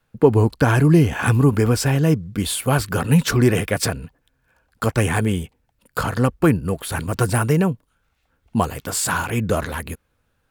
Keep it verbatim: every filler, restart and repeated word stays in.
उपभोक्ताहरूले हाम्रो व्यवसायलाई विश्वास गर्नै छोडिरहेका छन्। कतै हामी खर्लप्पै नोक्सानमा त जाँदैनौँ? मलाई त साह्रै डर लाग्यो।